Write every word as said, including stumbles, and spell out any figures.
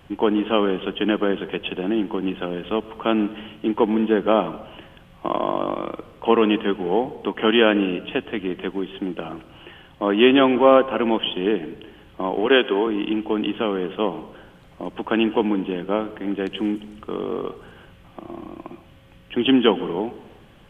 인권이사회에서 제네바에서 개최되는 인권이사회에서 북한 인권 문제가 어, 거론이 되고 또 결의안이 채택이 되고 있습니다. 어, 예년과 다름없이 어, 올해도 이 인권이사회에서 어, 북한 인권 문제가 굉장히 중, 그, 어, 중심적으로